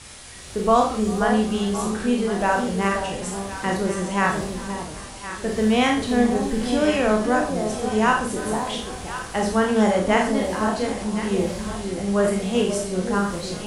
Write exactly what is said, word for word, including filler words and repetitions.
The bulk of his money being secreted about the mattress, as was his habit. But the man turned with peculiar abruptness to the opposite section, as one who had a definite object in view and was in haste to accomplish it.